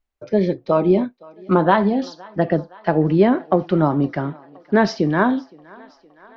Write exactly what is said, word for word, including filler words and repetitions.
trajectòria, medalles de categoria autonòmica, nacional